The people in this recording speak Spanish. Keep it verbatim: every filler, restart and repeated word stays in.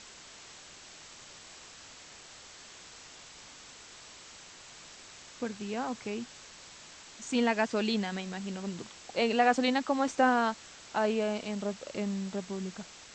Por día, ok. Sin la gasolina, me imagino. Eh, ¿La gasolina cómo está ahí eh, en, Rep- en República?